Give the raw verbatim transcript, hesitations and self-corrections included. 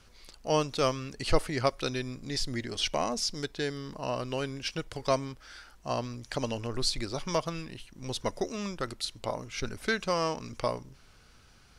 Und ähm, ich hoffe, ihr habt an den nächsten Videos Spaß. Mit dem äh, neuen Schnittprogramm ähm, kann man auch noch lustige Sachen machen. Ich muss mal gucken, da gibt es ein paar schöne Filter und ein paar